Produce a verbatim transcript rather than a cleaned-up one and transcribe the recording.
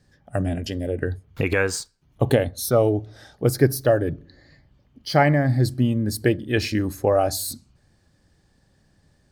our managing editor. Hey, guys. Okay, so let's get started. China has been this big issue for us